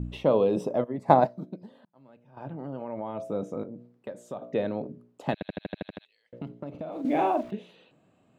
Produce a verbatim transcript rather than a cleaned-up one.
show is every time. I'm like, I don't really want to watch this. I get sucked in ten. I'm like, oh god.